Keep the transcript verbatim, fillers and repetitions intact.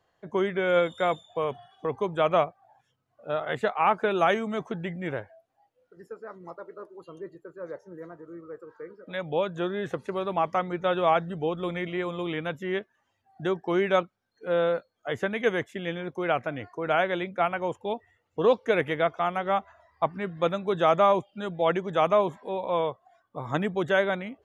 Covid का प्रकोप ज़्यादा ऐसे आँख लाइव में खुद दिख नहीं रहा है। जिस तरह से आप माता पिता को समझे, जिस तरह से वैक्सीन लेना जरूरी है, ऐसा कहेंगे सर? नहीं, बहुत जरूरी। सबसे पहले तो माता पिता जो आज भी बहुत लोग नहीं लिए, उन लोग लेना चाहिए। जो कोविड ऐसा नहीं कि वैक्सीन लेने से कोविड आता नहीं, कोविड आएगा, लेकिन कहाँ ना का उसको रोक के रखेगा, कहाँ ना का अपने बदन को ज़्यादा, उसने बॉडी को ज़्यादा उसको हानि पहुँचाएगा नहीं।